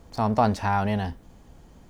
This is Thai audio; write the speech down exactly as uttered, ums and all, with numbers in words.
ซ้อมตอนเช้าเนี่ยนะ